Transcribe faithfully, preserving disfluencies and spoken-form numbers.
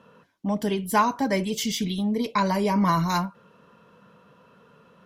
Motorizzata dai dieci cilindri alla Yamaha.